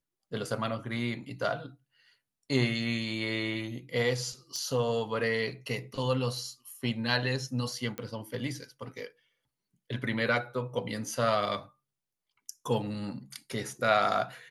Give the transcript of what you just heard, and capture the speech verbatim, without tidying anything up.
de los hermanos Grimm y tal. Y es sobre que todos los finales no siempre son felices, porque el primer acto comienza con que está